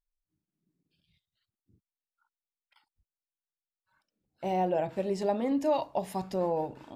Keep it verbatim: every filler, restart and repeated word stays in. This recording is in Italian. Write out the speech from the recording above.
Eh, allora, per l'isolamento ho fatto